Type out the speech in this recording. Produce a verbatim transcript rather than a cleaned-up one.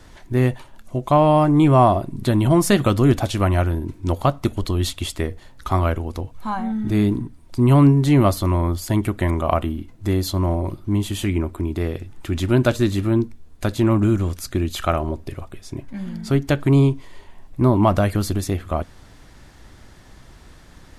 で、他には、じゃあ日本政府がどういう立場にあるのかってことを意識して考えること。はい、で、日本人はその選挙権があり、で、その民主主義の国で、自分たちで自分たちのルールを作る力を持っているわけですね。うん、そういった国の、まあ、代表する政府が